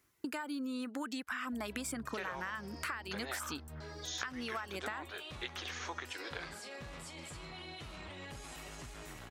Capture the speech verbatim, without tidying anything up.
गारिनि बडि फाहामनाय बेसेनखौ लाना आं थारैनो खुसि। आंनि वालेटआ